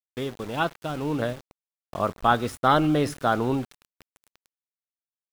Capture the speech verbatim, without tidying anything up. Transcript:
बेबुनियाद कानून है और पाकिस्तान में इस कानून